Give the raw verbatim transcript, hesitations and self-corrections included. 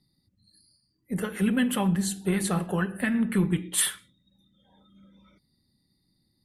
The elements of this space are called n qubits.